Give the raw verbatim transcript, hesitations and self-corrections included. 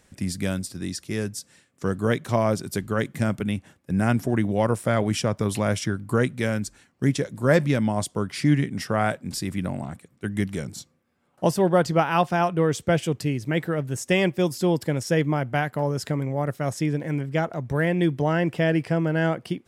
these guns to these kids for a great cause. It's a great company. The nine forty Waterfowl, we shot those last year. Great guns. Reach out, grab you a Mossberg, shoot it and try it and see if you don't like it. They're good guns. Also, we're brought to you by Alpha Outdoor Specialties, maker of the Stanfield stool. It's going to save my back all this coming waterfowl season. And they've got a brand new blind caddy coming out. Keep